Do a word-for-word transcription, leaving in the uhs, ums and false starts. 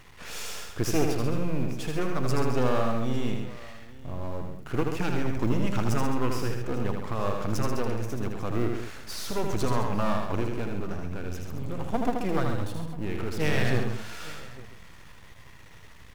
글쎄요, 저는 최재형 감사원장이 어, 그렇게 하면 본인이 감사원으로서 했던 역할, 감사원장으로 했던 역할을 스스로 부정하거나 어렵게 하는 건 아닌가 해서 이건 헌법기관이라서 예, 그렇습니다. 예.